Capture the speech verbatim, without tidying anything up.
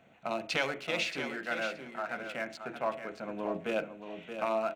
Uh, Taylor Kish, who you're going to uh, have a chance to talk with in a little bit. Uh,